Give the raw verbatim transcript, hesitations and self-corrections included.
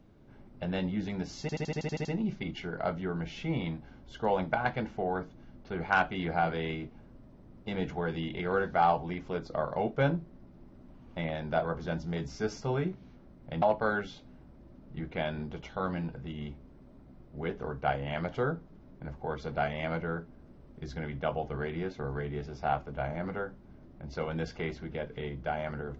and then using the Cine feature of your machine, scrolling back and forth till you're happy you have a image where the aortic valve leaflets are open, and that represents mid-systole. And calipers, you can determine the width or diameter, and of course a diameter is going to be double the radius, or a radius is half the diameter. And so in this case we get a diameter of